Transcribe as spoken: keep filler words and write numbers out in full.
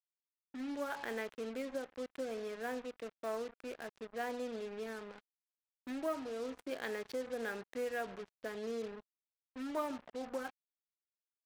Mbwa anakimbiza puto wenye rangi tofauti akidhani ni nyama. Mbwa mweusi anacheza na mpira bustanini. Mbwa mkubwa